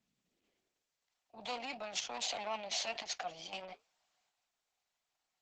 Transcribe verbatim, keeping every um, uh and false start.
удали большой соленый сет из корзины